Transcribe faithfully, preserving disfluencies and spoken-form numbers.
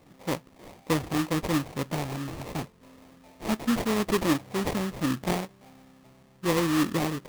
或对韩国政府带来麻烦。他听说这种呼声很高，由于压力